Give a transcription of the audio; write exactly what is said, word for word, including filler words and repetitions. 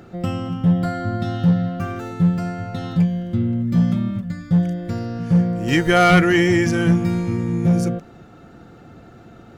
You got reasons